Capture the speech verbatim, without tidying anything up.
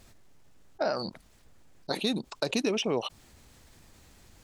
آه، اكيد اكيد يا باشا.